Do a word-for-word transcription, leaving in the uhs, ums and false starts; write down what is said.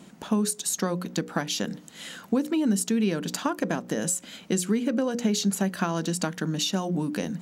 post-stroke depression. With me in the studio to talk about this is rehabilitation psychologist Doctor Michelle Woogan.